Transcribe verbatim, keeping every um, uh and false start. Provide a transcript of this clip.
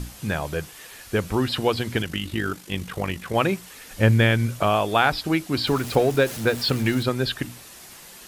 now that, that Bruce wasn't going to be here in twenty twenty. And then uh, last week was sort of told that, that some news on this could